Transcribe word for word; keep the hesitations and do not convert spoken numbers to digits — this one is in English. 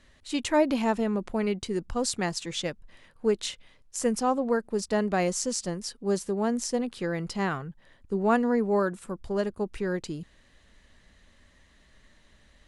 She tried to have him appointed to the postmastership, which, since all the work was done by assistants, was the one sinecure in town, the one reward for political purity.